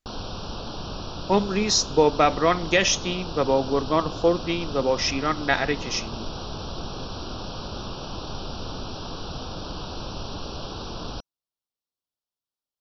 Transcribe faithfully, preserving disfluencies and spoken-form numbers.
عمریست با ببران گشتیم و با گرگان خوردیم و با شیران نعره کشیدیم.